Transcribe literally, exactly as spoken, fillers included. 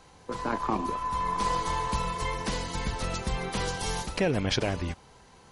Kellemes rádió.